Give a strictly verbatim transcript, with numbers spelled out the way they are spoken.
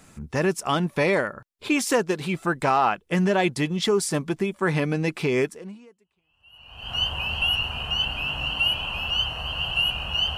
that it's unfair. He said that he forgot and that I didn't show sympathy for him and the kids, and he had